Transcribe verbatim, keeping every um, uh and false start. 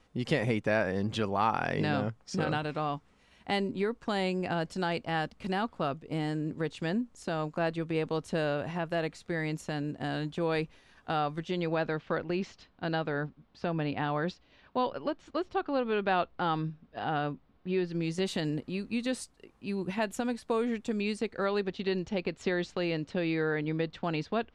you can't hate that in July. No, you know? so. no, not at all. And you're playing uh, tonight at Canal Club in Richmond, so I'm glad you'll be able to have that experience and uh, enjoy uh, Virginia weather for at least another so many hours. Well, let's let's talk a little bit about um, uh, you as a musician. You you just you had some exposure to music early, but you didn't take it seriously until you were in your mid twenties. What